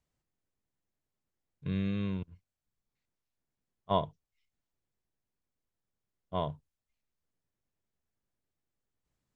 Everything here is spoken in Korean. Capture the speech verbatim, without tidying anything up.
음, 어, 어.